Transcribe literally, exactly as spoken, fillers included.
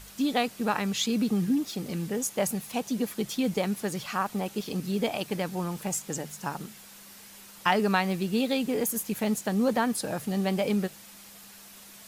Direkt über einem schäbigen Hühnchenimbiss, dessen fettige Frittierdämpfe sich hartnäckig in jede Ecke der Wohnung festgesetzt haben. Allgemeine W G-Regel ist es, die Fenster nur dann zu öffnen, wenn der Imbiss